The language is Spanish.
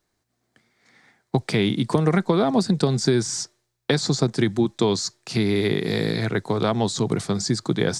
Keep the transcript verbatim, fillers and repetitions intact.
Ok, y cuando recordamos entonces esos atributos que eh, recordamos sobre Francisco de